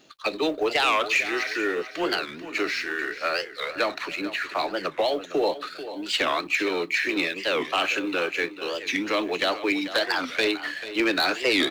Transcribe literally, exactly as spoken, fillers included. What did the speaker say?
很多国家啊，其实是不能就是呃让普京去访问的，包括你想就去年的发生的这个金砖国家会议在南非，因为南非有